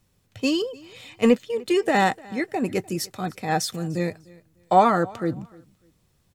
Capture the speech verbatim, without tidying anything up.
P. And if you do that, you're going to get these podcasts when they are produced.